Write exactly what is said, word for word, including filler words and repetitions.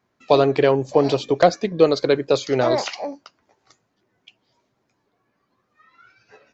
Poden crear un fons estocàstic d'ones gravitacionals.